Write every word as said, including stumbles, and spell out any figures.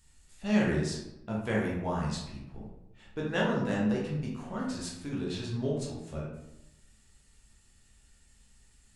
Fairies are very wise people, but now and then they can be quite as foolish as mortal folk.